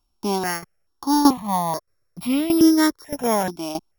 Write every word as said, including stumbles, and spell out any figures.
では、広報じゅうにがつごうで